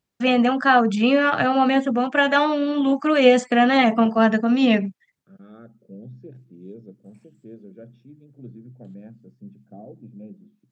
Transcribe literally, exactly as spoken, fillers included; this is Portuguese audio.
Vender um caldinho é é um momento bom para dar um um lucro extra, né, concorda comigo? Ah, com certeza, com certeza. Eu já tive inclusive comércio, assim, de caldos, né, de